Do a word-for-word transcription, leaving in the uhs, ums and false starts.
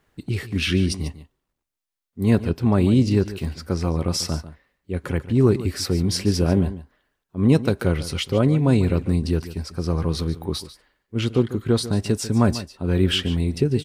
их к жизни. «Нет, это мои детки», — сказала роса. «Я кропила их своими слезами». «А мне так кажется, что они мои родные детки», — сказал розовый куст. «Вы же только крестный отец и мать, одарившие моих деточек